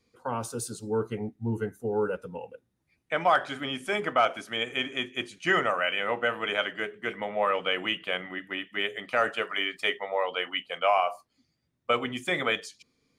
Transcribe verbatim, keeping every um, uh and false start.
process is working moving forward at the moment. And Mark, just when you think about this, I mean, it, it, it's June already. I hope everybody had a good good Memorial Day weekend. We, we we encourage everybody to take Memorial Day weekend off. But when you think about it, it's